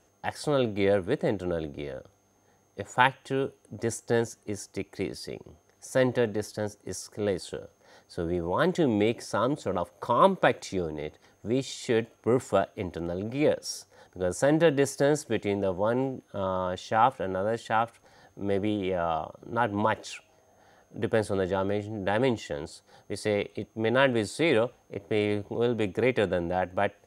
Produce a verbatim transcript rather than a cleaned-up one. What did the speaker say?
external gear with internal gear, effective distance is decreasing, center distance is lesser. So, we want to make some sort of compact unit, we should prefer internal gears, because center distance between the one uh, shaft and another shaft may be uh, not much, depends on the dimensions. We say it may not be zero, it may will be greater than that, but